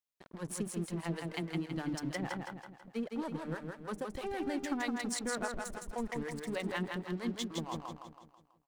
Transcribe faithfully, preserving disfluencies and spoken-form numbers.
was seeking to have his enemy done to death. The other was apparently trying to stir up supporters to enact a lynch law.